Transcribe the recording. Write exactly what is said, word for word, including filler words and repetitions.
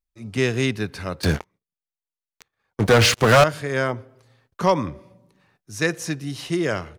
geredet hatte. Und da sprach er: Komm, setze dich her,